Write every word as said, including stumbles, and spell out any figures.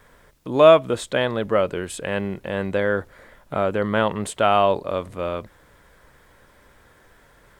Love the Stanley Brothers and and their uh, their mountain style of uh,